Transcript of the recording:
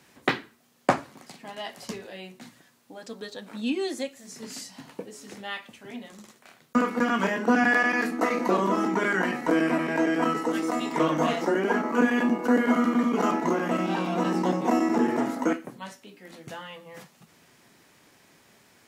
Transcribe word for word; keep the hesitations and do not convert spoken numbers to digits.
Let's try that to a little bit of music. This is this is Mac Trinum. Come and last, they come very fast. Come on, tripling through the plains. My speakers are dying here.